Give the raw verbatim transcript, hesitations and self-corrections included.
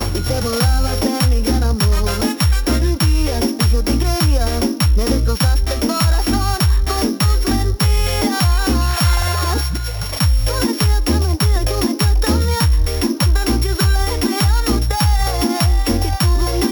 y te volabas de mi gran amor. Mentías y yo te creía, me destrozaste el corazón con tus mentiras. Tú decías que mentira y tú me creas también. Tanta noche sola esperándote, que tú conmigo